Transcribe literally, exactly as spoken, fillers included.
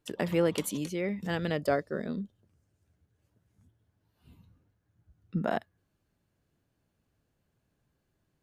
I feel like it's easier, and I'm in a dark room. But